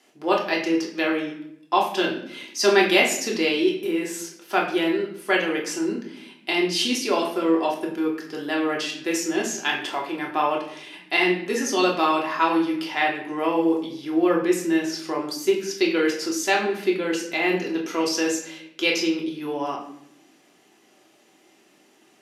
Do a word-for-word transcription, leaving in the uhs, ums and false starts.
what I did very often. So my guest today is Fabienne Frederickson, and she's the author of the book The Leveraged Business I'm talking about. And this is all about how you can grow your business from six figures to seven figures and in the process getting your